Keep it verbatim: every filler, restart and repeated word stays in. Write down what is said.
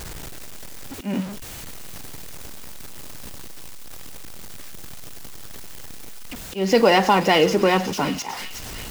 嗯。有些国家放假，有些国家不放假。